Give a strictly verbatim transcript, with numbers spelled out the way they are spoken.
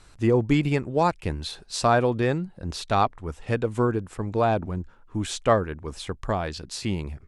The obedient Watkins sidled in and stopped with head averted from Gladwin, who started with surprise at seeing him.